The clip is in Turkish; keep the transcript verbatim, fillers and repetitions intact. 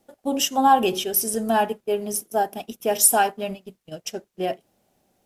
konuşmalar geçiyor. Sizin verdikleriniz zaten ihtiyaç sahiplerine gitmiyor. Çöple